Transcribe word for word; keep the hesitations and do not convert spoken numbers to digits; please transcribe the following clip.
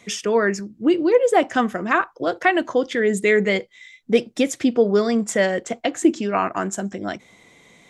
stores. We, where does that come from? How, what kind of culture is there that that gets people willing to to execute on, on something like that?